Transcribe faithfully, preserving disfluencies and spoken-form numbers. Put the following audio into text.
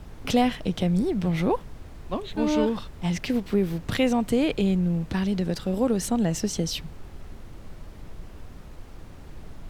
Claire et Camille, bonjour. Bonjour. Bonjour. Est-ce que vous pouvez vous présenter et nous parler de votre rôle au sein de l'association ?